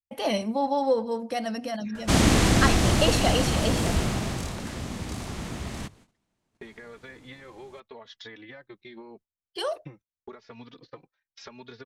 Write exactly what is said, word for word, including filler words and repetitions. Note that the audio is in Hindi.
कहते हैं वो वो वो वो क्या नाम है, क्या नाम है, क्या नाम है, एशिया एशिया एशिया। ठीक है, वैसे ये होगा तो ऑस्ट्रेलिया, क्योंकि वो क्यों? पूरा समुद्र सम, समुद्र से